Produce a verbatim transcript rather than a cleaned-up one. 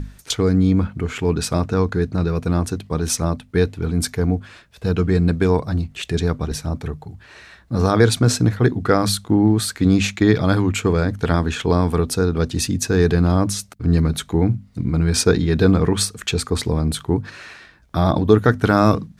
Střelením došlo desátého května devatenáct set padesát pět. Vilinskému v té době nebylo ani padesát čtyři roku. Na závěr jsme si nechali ukázku z knížky Anny Hulčové, která vyšla v roce dva tisíce jedenáct v Německu. Jmenuje se Jeden Rus v Československu. A autorka, která